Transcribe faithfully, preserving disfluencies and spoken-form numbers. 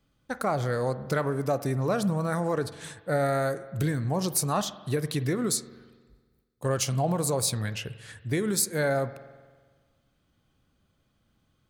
Я каже, от треба віддати їй належне, вона говорить, е, блін, може це наш? Я такий дивлюсь, коротше, номер зовсім інший. Дивлюсь, е,